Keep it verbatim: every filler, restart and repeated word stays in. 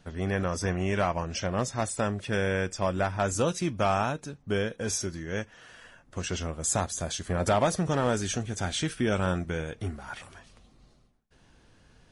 پروین ناظمی روانشناس هستم که تا لحظاتی بعد به استودیو پشت چراغ سبز تشریف میارن. دعوت میکنم از ایشون که تشریف بیارن به این برنامه.